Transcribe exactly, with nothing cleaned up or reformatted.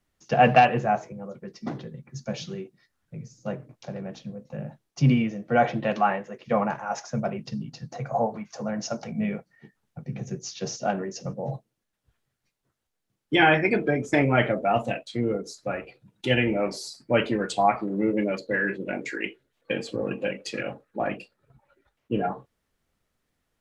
that is asking a little bit too much, I think, especially like, like that I mentioned with the T Ds and production deadlines. Like you don't want to ask somebody to need to take a whole week to learn something new because it's just unreasonable. Yeah, I think a big thing like about that too is like getting those, like you were talking, removing those barriers of entry is really big too. Like, you know,